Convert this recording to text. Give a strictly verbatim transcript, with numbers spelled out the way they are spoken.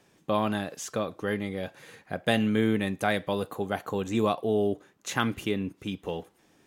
Barnett, Scott Groninger, uh, Ben Moon and Diabolical Records, you are all champion people.